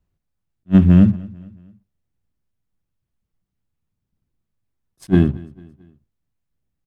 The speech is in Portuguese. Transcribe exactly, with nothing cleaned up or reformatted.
Uhum. Sei.